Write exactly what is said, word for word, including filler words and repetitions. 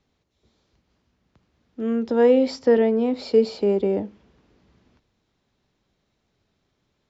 на твоей стороне все серии